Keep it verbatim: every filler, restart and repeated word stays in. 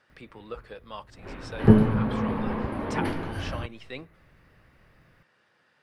People look at marketing, as you say, perhaps rather tactical, shiny thing.